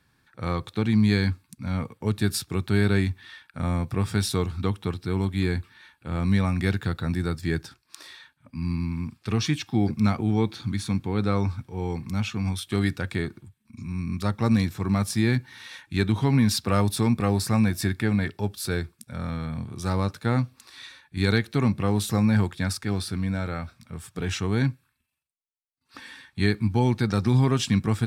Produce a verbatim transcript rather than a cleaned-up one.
ktorým je otec protojerej profesor, doktor teológie Milan Gerka, kandidát vied. Trošičku na úvod by som povedal o našom hosťovi také základné informácie. Je duchovným správcom pravoslavnej cirkevnej obce Závatka, je rektorom pravoslavného kňazského seminára v Prešove, je, bol teda dlhoročným